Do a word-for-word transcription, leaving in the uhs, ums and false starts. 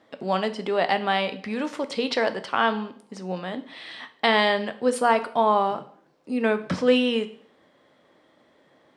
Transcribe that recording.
wanted to do it. And my beautiful teacher at the time is a woman and was like, oh, you know, please